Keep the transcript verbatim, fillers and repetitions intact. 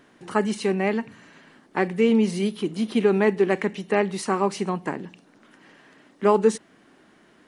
traditionnelle Agde Emizik, dix kilomètres de la capitale du Sahara occidental. Lors de